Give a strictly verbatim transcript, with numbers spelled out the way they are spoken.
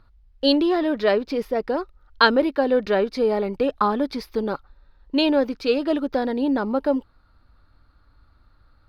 ఇండియాలో డ్రైవ్ చేసాక, అమెరికాలో డ్రైవ్ చేయాలంటే ఆలోచిస్తున్నా. నేను అది చేయగలుగుతానని నమ్మకం